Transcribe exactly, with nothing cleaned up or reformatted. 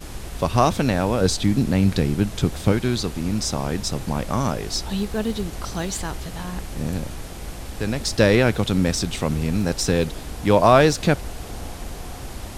For half an hour, a student named David took photos of the insides of my eyes. Oh, you've got to do close-up for that. Yeah. The next day, I got a message from him that said, "Your eyes kept